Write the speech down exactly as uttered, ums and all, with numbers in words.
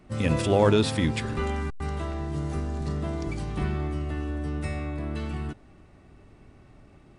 in Florida's future.